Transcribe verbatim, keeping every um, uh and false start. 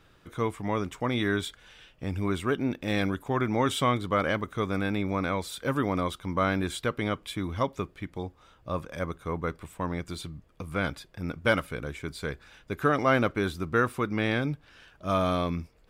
Abaco for more than twenty years, and who has written and recorded more songs about Abaco than anyone else, everyone else combined, is stepping up to help the people of Abaco by performing at this event, and benefit, I should say. The current lineup is The Barefoot Man, um,